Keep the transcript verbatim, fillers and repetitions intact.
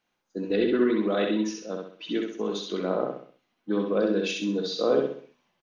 The neighbouring ridings are Pierrefonds-Dollard, Dorval-Lachine-LaSalle,